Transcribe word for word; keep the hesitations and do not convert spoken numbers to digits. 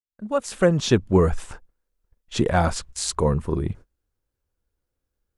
"And what's friendship worth?" she asked scornfully.